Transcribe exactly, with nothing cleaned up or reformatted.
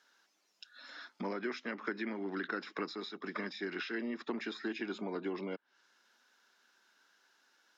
Молодежь необходимо вовлекать в процессы принятия решений, в том числе через молодежные